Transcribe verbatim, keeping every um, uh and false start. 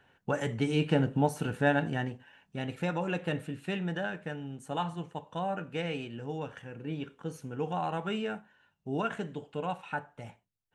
وقد ايه كانت مصر فعلا يعني. يعني كفايه بقول لك، كان في الفيلم ده كان صلاح ذو الفقار جاي اللي هو خريج قسم لغه عربيه، وواخد دكتوراه في حتى.